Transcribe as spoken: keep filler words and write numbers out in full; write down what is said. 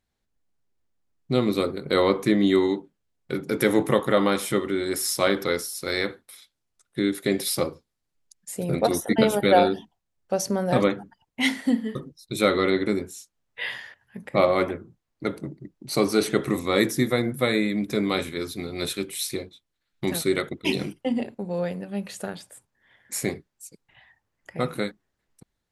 Não, mas olha, é ótimo e eu a- até vou procurar mais sobre esse site ou essa app, porque fiquei interessado. Sim, Portanto, posso fico à também mandar. espera. Posso Está mandar? bem, já agora agradeço. Ok. Ah, olha, só desejo que aproveites e vai, vai metendo mais vezes na- nas redes sociais. Vamos Tá. sair acompanhando. Boa, ainda bem que gostaste. Sim, sim. Ok. Ok.